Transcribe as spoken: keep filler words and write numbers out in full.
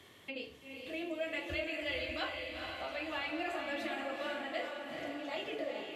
ഇത്രയും മുഴുവൻ ഡെക്കറേറ്റ് ചെയ്ത് കഴിയുമ്പോൾ പപ്പയ്ക്ക് ഭയങ്കര സന്തോഷമാണ്. പപ്പ വന്നിട്ട് ലൈറ്റ് ഇട്ട് കഴിയും.